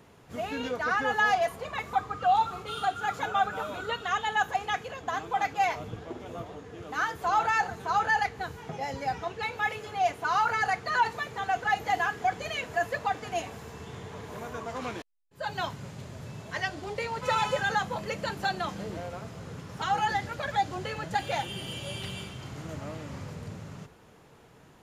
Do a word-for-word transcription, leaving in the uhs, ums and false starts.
ನಾನಲ್ಲ ಎಸ್ಟಿಮೇಟ್ ಕೊಟ್ಬಿಟ್ಟು building construction ಮಾಡ್ಬಿಟ್ಟು ಬಿಲ್ಡಿಂಗ್ ನಾನಲ್ಲ ಸೈನ್ ಹಾಕಿರೋ ದಾನ್ ಕೊಡಕ್ಕೆ ನಾನು ಸಾವಿರಾರು ಸಾವಿರಾರು ಕಂಪ್ಲೇಂಟ್ ಮಾಡಿದ್ದೀನಿ ಸಾವಿರಾರು ಅಕ್ನಾಲಜ್ಮೆಂಟ್ ನನ್ನ ಹತ್ರ ಐತೆ ನಾನು ಕೊಡ್ತೀನಿ ಪ್ರೆಸ್ ಕೊಡ್ತೀನಿ ಅಲ್ಲ ಗುಂಡಿ ಮುಚ್ಚವಾಗಿರಲ್ಲ ಪಬ್ಲಿಕ್ ಕನ್ಸನ್ನು ಸಾವಿರ ಲೆಟರ್ ಕೊಡ್ಬೇಕು ಗುಂಡಿ ಮುಚ್ಚಕ್ಕೆ